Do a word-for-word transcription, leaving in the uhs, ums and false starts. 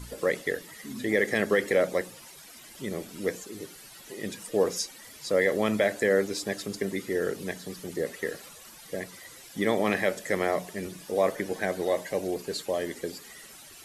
right here. So you got to kind of break it up, like, you know, with, with into fourths. So I got one back there. This next one's going to be here. The next one's going to be up here. Okay. You don't want to have to come out, and a lot of people have a lot of trouble with this fly because